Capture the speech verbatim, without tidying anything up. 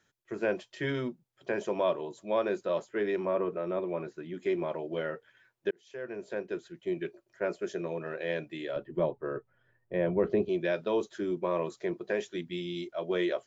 present two potential models. One is the Australian model, and another one is the U K model, where there's shared incentives between the transmission owner and the uh, developer. And we're thinking that those two models can potentially be a way of